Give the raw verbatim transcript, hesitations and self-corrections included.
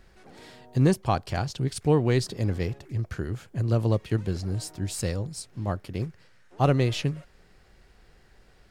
In this podcast, we explore ways to innovate, improve, and level up your business through sales, marketing, automation,